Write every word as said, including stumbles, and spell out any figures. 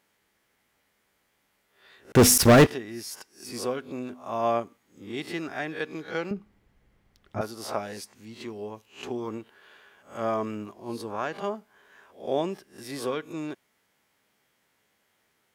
Das Zweite ist, Sie sollten äh, Medien einbetten können, also das heißt Video, Ton ähm, und so weiter. Und Sie sollten